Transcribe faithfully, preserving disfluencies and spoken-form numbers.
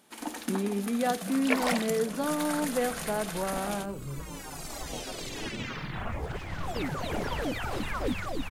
Il y a une maison vers Savoie.